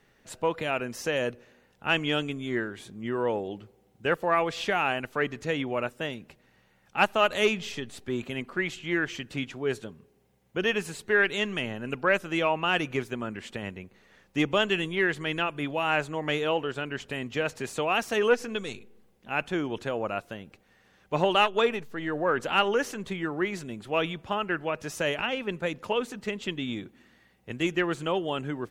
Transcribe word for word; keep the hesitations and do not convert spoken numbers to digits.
spoke out and said, I am young in years, and you are old. Therefore I was shy and afraid to tell you what I think. I thought age should speak, and increased years should teach wisdom. But it is the Spirit in man, and the breath of the Almighty gives them understanding. The abundant in years may not be wise, nor may elders understand justice. So I say, listen to me. I too will tell what I think. Behold, I waited for your words. I listened to your reasonings while you pondered what to say. I even paid close attention to you. Indeed, there was no one who